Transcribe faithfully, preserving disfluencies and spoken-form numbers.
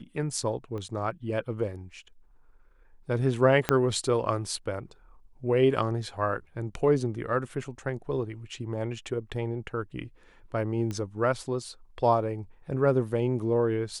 the insult was not yet avenged, that his rancor was still unspent, weighed on his heart, and poisoned the artificial tranquility which he managed to obtain in Turkey by means of restless, plodding, and rather vainglorious